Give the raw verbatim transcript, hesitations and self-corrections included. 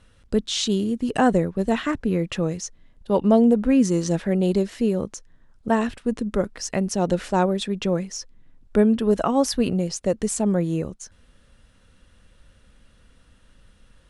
But she, the other, with a happier choice, dwelt 'mong the breezes of her native fields, laughed with the brooks, and saw the flowers rejoice, brimmed with all sweetness that the summer yields.